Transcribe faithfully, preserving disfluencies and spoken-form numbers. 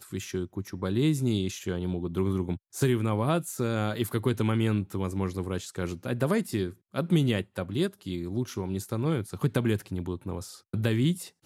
еще и кучу болезней, еще они могут друг с другом соревноваться, и в какой-то момент, возможно, врач скажет: а давайте отменять таблетки, лучше вам не становится, хоть таблетки не будут на вас давить.